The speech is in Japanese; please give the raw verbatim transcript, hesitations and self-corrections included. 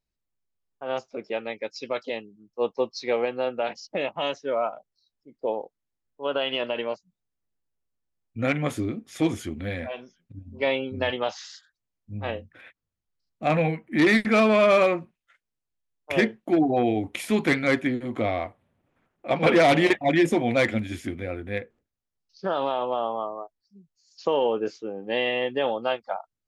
話すときはなんか千葉県とどっちが上なんだみたいな話は結構話題にはなります。なりますそうですよね。意外になります。うん、はい。あの、映画は結構奇想天外というか、あんまりありえ、ありえそうもない感じですよね、あれね。まあまあまあまあまあ。そうですね。でもなんか、